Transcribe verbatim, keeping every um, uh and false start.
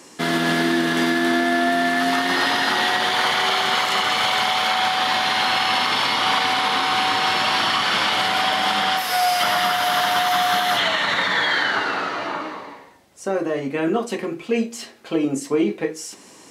So there you go, not a complete clean sweep, it's